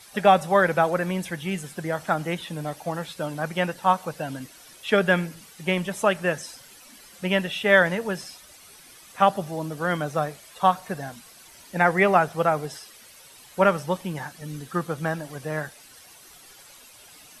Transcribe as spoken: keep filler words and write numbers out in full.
to God's Word about what it means for Jesus to be our foundation and our cornerstone. And I began to talk with them and showed them the game just like this. Began to share, and it was palpable in the room as I talked to them. And I realized what I was, what I was looking at in the group of men that were there.